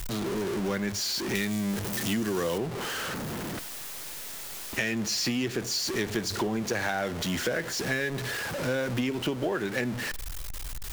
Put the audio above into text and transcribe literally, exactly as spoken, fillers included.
when it's in utero and see if it's if it's going to have defects and uh, be able to abort it. And